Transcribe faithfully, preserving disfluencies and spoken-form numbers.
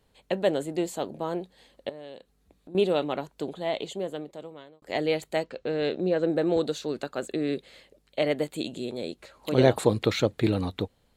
Ebben az időszakban miről maradtunk le, és mi az, amit a románok elértek, mi az, amiben módosultak az ő eredeti igényeik. Hogy a legfontosabb pillanatok